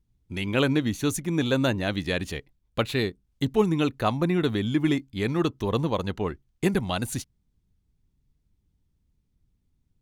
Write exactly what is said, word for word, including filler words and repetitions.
നിങ്ങൾ എന്നെ വിശ്വസിക്കുന്നില്ലെന്നാ ഞാൻ വിചാരിച്ചെ, പക്ഷേ ഇപ്പോൾ നിങ്ങൾ കമ്പനിയുടെ വെല്ലുവിളി എന്നോട് തുറന്നു പറഞ്ഞപ്പോൾ എന്റെ മനസ്സ്